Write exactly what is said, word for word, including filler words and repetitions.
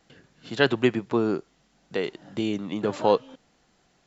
he try to blame people that they in the fault